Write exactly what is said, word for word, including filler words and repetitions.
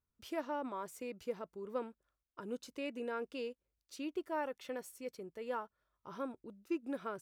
केभ्यः मासेभ्यः पूर्वम् अनुचिते दिनाङ्के चीटिकारक्षणस्य चिन्तया अहम् उद्विग्नः अस्मि।